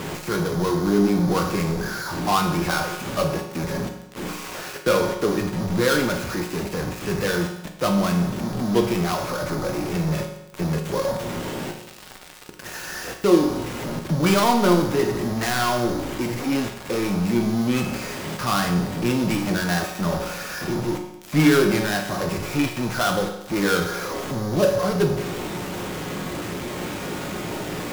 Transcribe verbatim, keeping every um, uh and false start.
sure that we're really working on behalf of the student. So, so it's very much appreciated that there's someone looking out for everybody in this, in this world. So we all know that now it is a unique time in the international sphere, the international education travel sphere. What are the